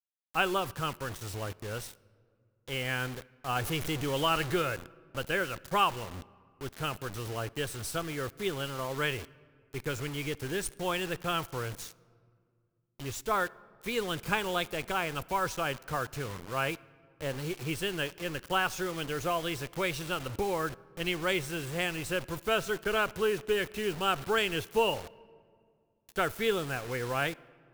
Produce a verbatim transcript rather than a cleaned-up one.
I love conferences like this, and I think they do a lot of good. But there's a problem with conferences like this, and some of you are feeling it already. Because when you get to this point of the conference, you start feeling kind of like that guy in the Far Side cartoon, right? And he, he's in the in the classroom, and there's all these equations on the board, and he raises his hand, and he said, "Professor, could I please be excused? My brain is full." Start feeling that way, right?